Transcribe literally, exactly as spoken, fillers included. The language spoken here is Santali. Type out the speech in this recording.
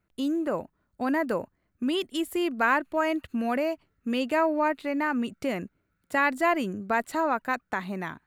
ᱤᱧ ᱫᱚ ᱚᱱᱟ ᱫᱚ ᱢᱤᱫ ᱤᱥᱤ ᱵᱟᱨ ᱯᱚᱭᱮᱱᱴ ᱢᱚᱬᱮ ᱢᱮᱜᱟᱳᱣᱟᱴ ᱨᱮᱱᱟᱜ ᱢᱤᱫᱴᱟᱝ ᱪᱟᱨᱡᱟᱨ ᱤᱧ ᱵᱟᱪᱷᱟᱣ ᱟᱠᱟᱫ ᱛᱟᱦᱮᱱᱟ ᱾